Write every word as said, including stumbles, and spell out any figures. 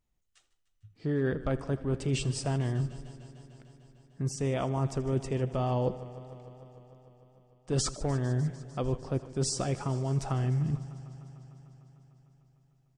Here, if I click rotation center and say I want to rotate about this corner, I will click this icon one time.